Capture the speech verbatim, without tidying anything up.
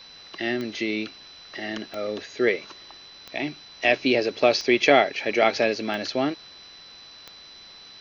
M G N O three. Okay? Fe has a plus three charge. Hydroxide is a minus one.